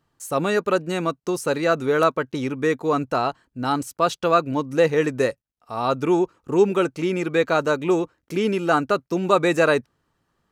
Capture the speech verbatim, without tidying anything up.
ಸಮಯಪ್ರಜ್ಞೆ ಮತ್ತು ಸರ್ಯಾದ್ ವೇಳಾಪಟ್ಟಿ ಇರ್ಬೇಕು ಅಂತ ನಾನ್ ಸ್ಪಷ್ಟವಾಗ್ ಮೊದ್ಲೇ ಹೇಳಿದ್ದೆ, ಆದ್ರೂ ರೂಮ್ಗಳ್ ಕ್ಲೀನ್ ಇರ್ಬೇಕಾದಾಗ್ಲೂ ಕ್ಲೀನ್ ಇಲ್ಲ ಅಂತ ತುಂಬಾ ಬೇಜಾರಾಯ್ತು.